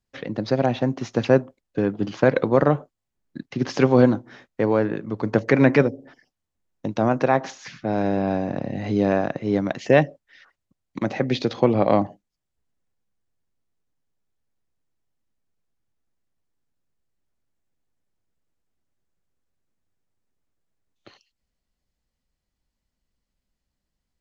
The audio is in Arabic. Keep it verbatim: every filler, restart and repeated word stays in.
انت مسافر عشان تستفاد ب- بالفرق بره، تيجي تصرفه هنا. هو كنت تفكيرنا كده، انت عملت العكس، فهي هي مأساة. ما تحبش تدخلها، اه.